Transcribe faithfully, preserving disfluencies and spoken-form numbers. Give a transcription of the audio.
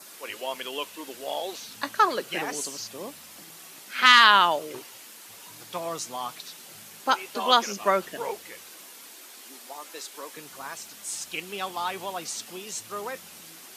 What, do you want me to look through the walls? I can't look yes. through the walls of a store. How? The door's locked. But the glass is broken. broken. You want this broken glass to skin me alive while I squeeze through it?